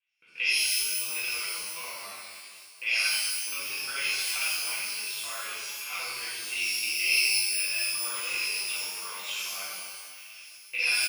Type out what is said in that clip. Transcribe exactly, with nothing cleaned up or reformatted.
patients with follicular lymphoma and looked at various touch points as far as how would their disease behave and then correlated it to overall survival. And